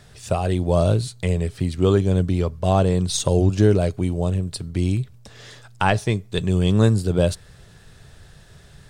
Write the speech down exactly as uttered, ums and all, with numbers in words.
thought he was, and if he's really going to be a bought-in soldier like we want him to be, I think that New England's the best.